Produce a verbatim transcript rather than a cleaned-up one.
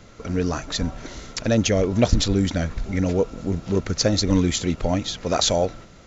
and relax and, and enjoy it. We've nothing to lose now. You know, we're, we're potentially going to lose three points, but that's all.